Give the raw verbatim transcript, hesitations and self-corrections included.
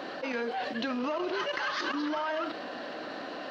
Your devoted, loyal